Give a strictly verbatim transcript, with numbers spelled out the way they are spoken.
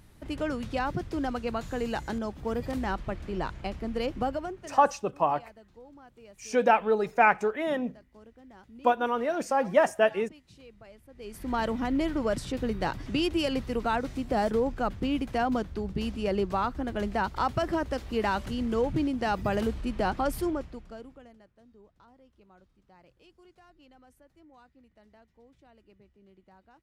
ಯಾವತ್ತೂ ನಮಗೆ ಮಕ್ಕಳಿಲ್ಲ ಅನ್ನೋ ಕೊರಕನ್ನ ಪಟ್ಟಿಲ್ಲ ಯಾಕಂದ್ರೆ ಭಗವಂತ touch the puck. Should that really factor in? But then on the other side, yes, that is. ಸುಮಾರು ಹನ್ನೆರಡು ವರ್ಷಗಳಿಂದ ಬೀದಿಯಲ್ಲಿ ತಿರುಗಾಡುತ್ತಿದ್ದ ರೋಗ ಪೀಡಿತ ಮತ್ತು ಬೀದಿಯಲ್ಲಿ ವಾಹನಗಳಿಂದ ಅಪಘಾತಕ್ಕೀಡಾಗಿ ನೋವಿನಿಂದ ಬಳಲುತ್ತಿದ್ದ ಹಸು ಮತ್ತು ಕರುಗಳನ್ನು ತಂದು ಆರೈಕೆ ಮಾಡುತ್ತಿದ್ದಾರೆ. ಈ ಕುರಿತಾಗಿ ನಮ್ಮ ಸತ್ಯಂ ವಾಹಿನಿ ತಂಡ ಗೋಶಾಲೆಗೆ ಭೇಟಿ ನೀಡಿದಾಗ